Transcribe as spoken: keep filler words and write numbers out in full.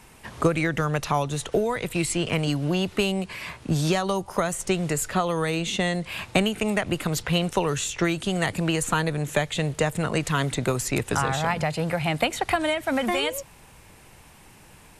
Go to your dermatologist, or if you see any weeping, yellow crusting, discoloration, anything that becomes painful or streaking, that can be a sign of infection, definitely time to go see a physician. All right, Doctor Ingraham, thanks for coming in from Advanced. Thanks.